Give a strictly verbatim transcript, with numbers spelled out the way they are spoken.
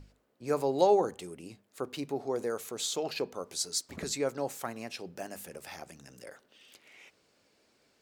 You have a lower duty for people who are there for social purposes because you have no financial benefit of having them there.